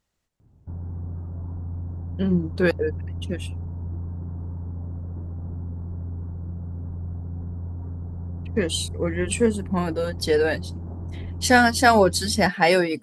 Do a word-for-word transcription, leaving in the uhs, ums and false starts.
嗯，对对对，确实确实，我觉得确实朋友都是阶段性的。像像我之前还有一